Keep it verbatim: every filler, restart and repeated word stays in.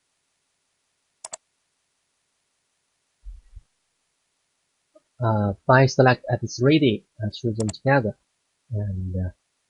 Uh, by select as ready, uh, choose them together, and uh,